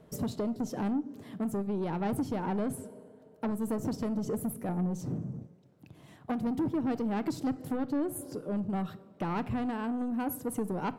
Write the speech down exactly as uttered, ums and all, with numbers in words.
selbstverständlich an und so wie, ja, weiß ich ja alles, aber so selbstverständlich ist es gar nicht. Und wenn du hier heute hergeschleppt wurdest und noch gar keine Ahnung hast, was hier so abgeht,